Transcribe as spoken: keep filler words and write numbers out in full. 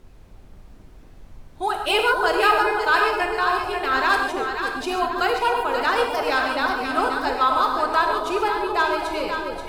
હું એવા પર્યાવરણ કાર્યકર્તાઓથી નારાજ છું જેઓ કંઈ પણ ફળદાયી કર્યા વિના વિરોધ કરવામાં પોતાનું જીવન વિતાવે છે.